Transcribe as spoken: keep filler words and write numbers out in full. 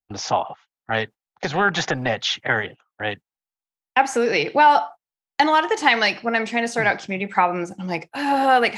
to solve, right? Because we're just a niche area, right? Absolutely. Well, and a lot of the time, like when I'm trying to sort out community problems, I'm like, oh, like